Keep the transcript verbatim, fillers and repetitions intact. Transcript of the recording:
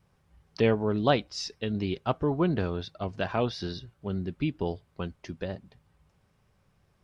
There were lights in the upper windows of the houses when the people went to bed.